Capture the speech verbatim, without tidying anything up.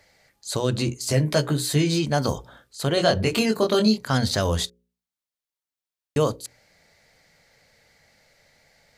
掃除、洗濯、炊事など、それができることに感謝をし、よ